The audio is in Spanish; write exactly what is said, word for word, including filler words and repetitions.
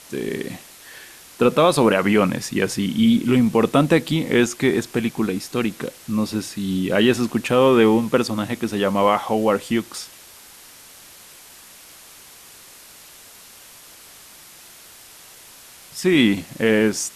este... trataba sobre aviones y así. Y lo importante aquí es que es película histórica. No sé si hayas escuchado de un personaje que se llamaba Howard Hughes. Sí, este...